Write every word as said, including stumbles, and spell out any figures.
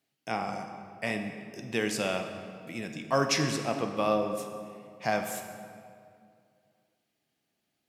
Uh, and there's a, you know, the archers up above have